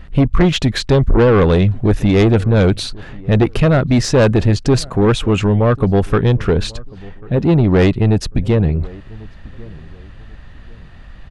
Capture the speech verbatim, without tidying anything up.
He preached extemporarily, with the aid of notes, and it cannot be said that his discourse was remarkable for interest, at any rate in its beginning.